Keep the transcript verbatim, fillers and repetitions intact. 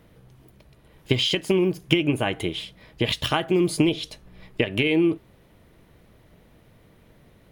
Wir schätzen uns gegenseitig. Wir streiten uns nicht. Wir gehen